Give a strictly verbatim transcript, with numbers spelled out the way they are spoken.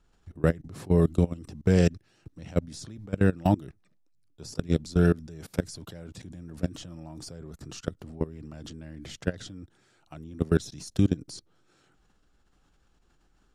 right before going to bed may help you sleep better and longer. The study observed the effects of gratitude intervention alongside with constructive worry and imaginary distraction on university students.